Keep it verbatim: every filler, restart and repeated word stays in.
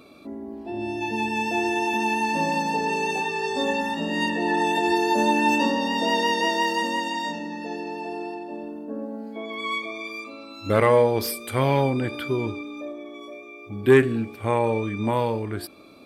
بر آستان تو دل پایمال